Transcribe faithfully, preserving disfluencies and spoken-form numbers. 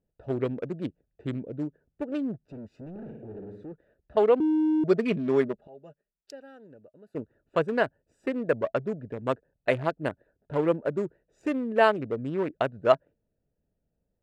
ꯊꯧꯔꯝ ꯑꯗꯨꯒꯤ ꯊꯤꯝ ꯑꯗꯨ ꯄꯨꯛꯅꯤꯡ ꯆꯤꯡꯁꯤꯟꯅꯤꯡꯉꯥꯏ ꯑꯣꯏꯔꯕꯁꯨ ꯊꯧꯔꯝ ꯍꯧꯕꯗꯒꯤ ꯂꯣꯏꯕ ꯐꯥꯎꯕ ꯆꯔꯥꯡꯅꯕ ꯑꯃꯁꯨꯡ ꯐꯖꯅ ꯁꯤꯟꯗꯕ ꯑꯗꯨꯒꯤꯗꯃꯛ ꯑꯩꯍꯥꯛꯅ ꯊꯧꯔꯝ ꯑꯗꯨ ꯁꯤꯟ ꯂꯥꯡꯂꯤꯕ ꯃꯤꯑꯣꯏ ꯑꯗꯨꯗ